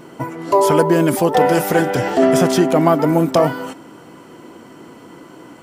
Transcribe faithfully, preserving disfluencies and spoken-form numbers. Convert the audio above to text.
Se le vienen fotos de frente, esa chica más desmontado.